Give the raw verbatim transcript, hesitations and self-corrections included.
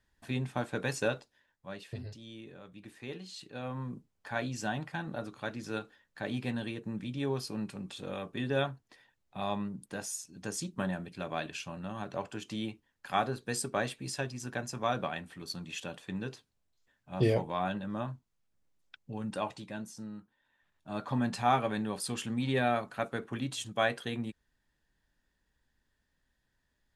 Auf jeden Fall verbessert, weil ich finde, Mhm. die, äh, wie gefährlich ähm, K I sein kann, also gerade diese K I-generierten Videos und, und äh, Bilder, ähm, das, das sieht man ja mittlerweile schon, ne? Halt auch durch die, gerade das beste Beispiel ist halt diese ganze Wahlbeeinflussung, die stattfindet, äh, Ja, vor Wahlen immer. Und auch die ganzen äh, Kommentare, wenn du auf Social Media, gerade bei politischen Beiträgen, die